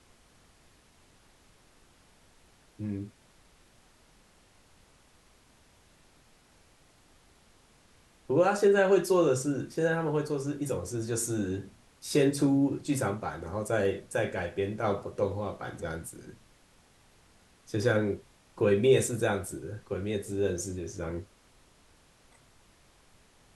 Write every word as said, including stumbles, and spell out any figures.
嗯，不过他现在会做的是，现在他们会做是一种是就是先出剧场版，然后再再改编到动画版这样子，就像《鬼灭》是这样子，《鬼灭之刃》是就是这样。